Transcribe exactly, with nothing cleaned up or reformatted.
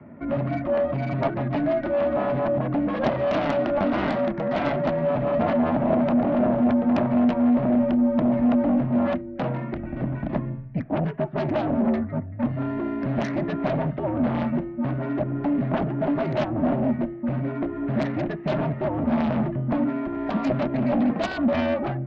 Y cuando estás bailando, la gente se amontona. Y cuando estás bailando, la gente se amontona. Y te siguen gritando.